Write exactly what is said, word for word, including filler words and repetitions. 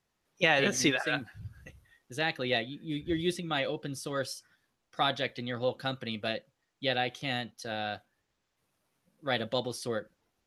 Yeah, let's see that. Saying, exactly. Yeah, you, you're using my open source project in your whole company, but yet I can't uh, write a bubble sort